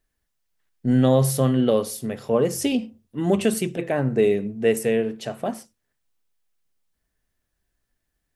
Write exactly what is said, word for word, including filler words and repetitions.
No son los mejores, sí. Muchos sí pecan de, de ser chafas.